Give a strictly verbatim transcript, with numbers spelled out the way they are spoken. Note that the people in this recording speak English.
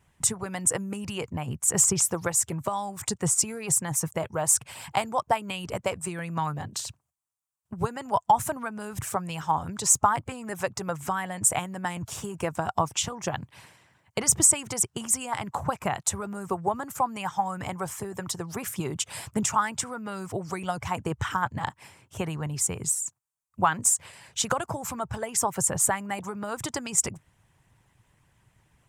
to women's immediate needs, assess the risk involved, the seriousness of that risk, and what they need at that very moment. Women were often removed from their home despite being the victim of violence and the main caregiver of children. It is perceived as easier and quicker to remove a woman from their home and refer them to the refuge than trying to remove or relocate their partner, Heriweni says. Once, she got a call from a police officer saying they'd removed a domestic